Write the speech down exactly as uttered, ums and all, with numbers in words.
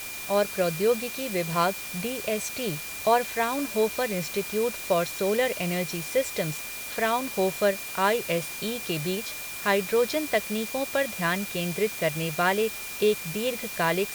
और प्रौद्योगिकी विभाग डी एस टी और Fraunhofer institute for solar energy systems Fraunhofer I S E के बीच हाइड्रोजन तकनीकों पर ध्यान केंद्रित करने वाले एक दीर्घकालिक